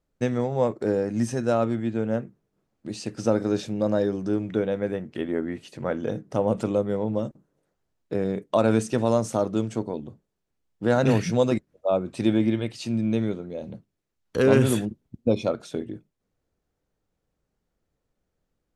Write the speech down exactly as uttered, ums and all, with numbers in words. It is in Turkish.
Demiyorum ama e, lisede abi bir dönem işte kız arkadaşımdan ayrıldığım döneme denk geliyor büyük ihtimalle. Tam hatırlamıyorum ama e, arabeske falan sardığım çok oldu. Ve hani hoşuma da gitti abi. Tribe girmek için dinlemiyordum yani. Lan diyordum Evet. bunu da şarkı söylüyor.